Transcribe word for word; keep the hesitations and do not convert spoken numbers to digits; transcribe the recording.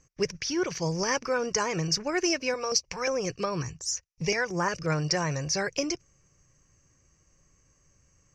with beautiful lab-grown diamonds worthy of your most brilliant moments. Their lab-grown diamonds are independent.